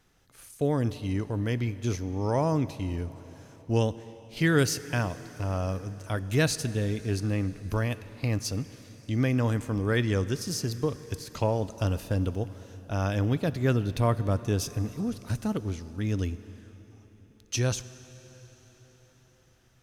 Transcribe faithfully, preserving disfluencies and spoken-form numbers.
foreign to you or maybe just wrong to you, well, hear us out. Uh, our guest today is named Brant Hansen. You may know him from the radio. This is his book. It's called Unoffendable. Uh, and we got together to talk about this, and it was I thought it was really just